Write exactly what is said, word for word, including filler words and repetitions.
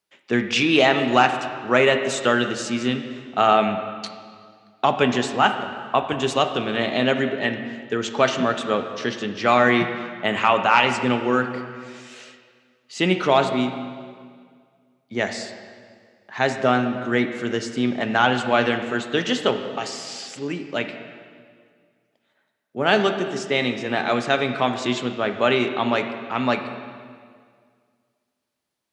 Their G M left right at the start of the season, um, up and just left them, up and just left them, and and every and there was question marks about Tristan Jarry and how that is going to work. Sidney Crosby, yes, has done great for this team, and that is why they're in first. They're just a, a sleep like. When I looked at the standings and I was having a conversation with my buddy, I'm like, I'm like.